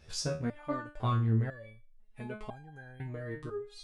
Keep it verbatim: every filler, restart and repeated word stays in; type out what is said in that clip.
have set my heart upon your marrying, and upon your marrying Mary Bruce.